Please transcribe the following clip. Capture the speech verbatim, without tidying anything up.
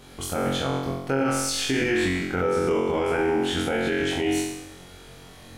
Ustawić auto. Teraz się jeździ kilka razy dookoła, zanim się znajdzie jakieś miejsce.